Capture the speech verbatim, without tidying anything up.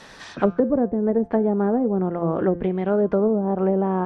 a usted por atender esta llamada y bueno, lo, lo primero de todo, darle la